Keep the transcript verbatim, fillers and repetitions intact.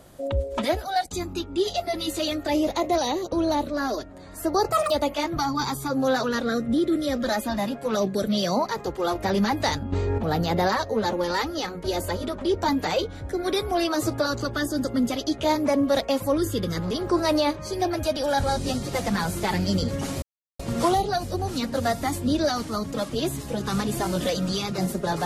Dan ular cantik di Indonesia yang terakhir adalah ular laut. Sebuah teori menyatakan bahwa asal mula ular laut di dunia berasal dari Pulau Borneo atau Pulau Kalimantan. Mulanya adalah ular welang yang biasa hidup di pantai, kemudian mulai masuk ke laut lepas untuk mencari ikan dan berevolusi dengan lingkungannya hingga menjadi ular laut yang kita kenal sekarang ini. Ular laut umumnya terbatas di laut-laut tropis, terutama di Samudra India dan sebelah barat.